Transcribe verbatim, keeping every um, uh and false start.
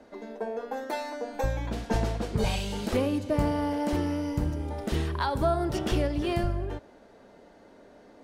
Lady bird, I won't kill you.